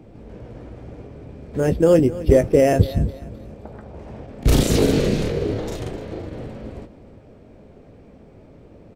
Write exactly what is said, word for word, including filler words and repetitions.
Nice knowing you, jackass.